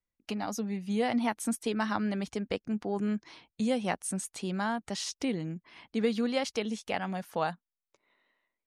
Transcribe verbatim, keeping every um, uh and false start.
genauso wie wir ein Herzensthema haben, nämlich den Beckenboden, ihr Herzensthema, das Stillen. Liebe Julia, stell dich gerne mal vor.